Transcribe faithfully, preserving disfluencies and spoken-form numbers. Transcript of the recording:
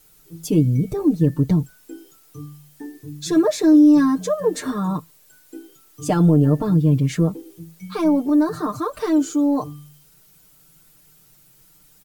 却一动也不动。什么声音啊，这么吵！小母牛抱怨着说，害我不能好好看书。